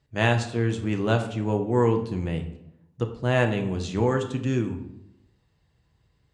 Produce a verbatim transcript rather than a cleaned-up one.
Masters, we left you a world to make. The planning was yours to do.